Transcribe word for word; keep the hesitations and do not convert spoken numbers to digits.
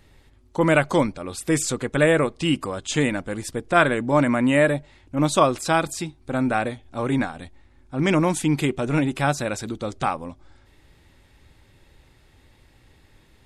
Come racconta lo stesso Keplero, Tycho a cena, per rispettare le buone maniere, non osò alzarsi per andare a orinare, almeno non finché il padrone di casa era seduto al tavolo.